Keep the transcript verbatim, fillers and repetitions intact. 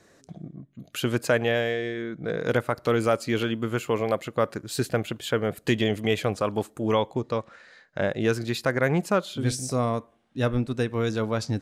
przy wycenie refaktoryzacji, jeżeli by wyszło, że na przykład system przepiszemy w tydzień, w miesiąc albo w pół roku, to jest gdzieś ta granica? Czy... Wiesz co, ja bym tutaj powiedział właśnie